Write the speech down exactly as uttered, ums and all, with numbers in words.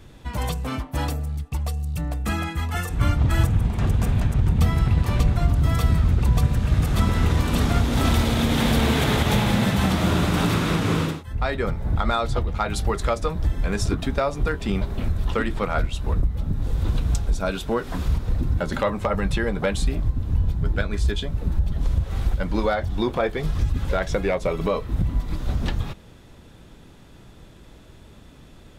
How you doing? I'm Alex Hook with Hydrosports Custom, and this is a two thousand thirteen thirty foot Hydrosport. This Hydrosport has a carbon fiber interior in the bench seat with Bentley stitching and blue, blue piping to accent the outside of the boat.